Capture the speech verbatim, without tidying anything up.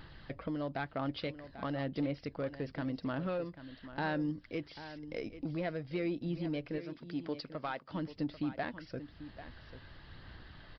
a criminal background check on a domestic worker who's come into my home. Um, it's we have a very easy mechanism for people to provide constant feedback. So